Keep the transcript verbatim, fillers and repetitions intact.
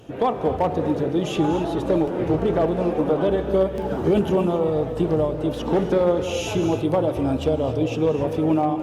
Doar că o parte dintre ei și în sistemul public, având în vedere că într-un timp relativ scurt și motivarea financiară a dânșilor va fi una